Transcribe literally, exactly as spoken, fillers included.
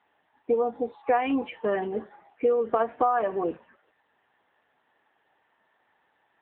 There was a strange furnace filled by firewood.